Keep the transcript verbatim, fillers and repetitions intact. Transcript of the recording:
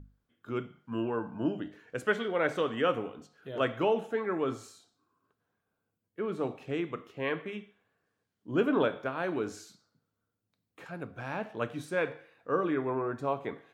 good more movie, especially when I saw the other ones. Yeah. Like Goldfinger was, it was okay but campy. Live and Let Die was kind of bad. Like you said earlier when we were talking,